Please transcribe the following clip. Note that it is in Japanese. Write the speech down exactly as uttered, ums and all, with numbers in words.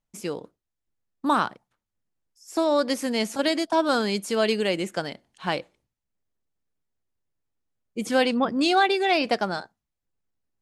ですよ。まあ、そうですね。それで多分いち割ぐらいですかね。はい。いち割も、に割ぐらいいたかな。